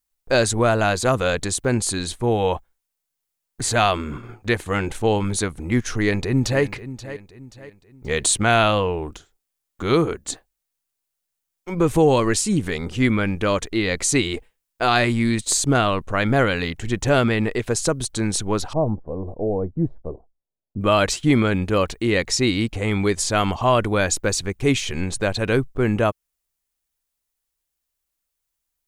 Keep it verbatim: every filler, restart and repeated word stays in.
as well as other dispensers for some different forms of nutrient intake. It smelled good. Before receiving human dot E X E, I used smell primarily to determine if a substance was harmful or useful. But human dot E X E came with some hardware specifications that had opened up